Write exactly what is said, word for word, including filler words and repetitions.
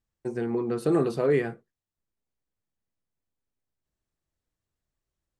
del mundo. Eso no lo sabía.